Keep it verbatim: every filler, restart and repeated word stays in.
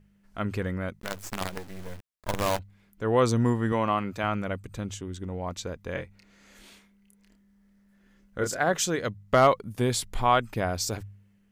I'm kidding, that that's not it either. Although, there was a movie going on in town that I potentially was going to watch that day. It was actually about this podcast. I've